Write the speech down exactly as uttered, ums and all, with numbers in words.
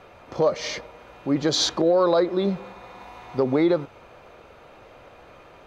push. We just score lightly. The weight of